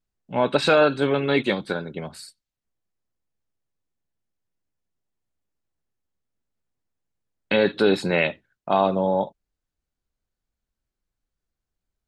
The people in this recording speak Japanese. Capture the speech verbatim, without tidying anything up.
私は自分の意見を貫きます。えーっとですね、あの、